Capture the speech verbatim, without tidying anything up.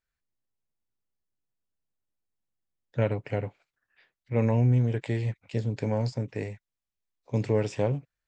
Claro, claro. Pero no, mi- mira que, que es un tema bastante controversial,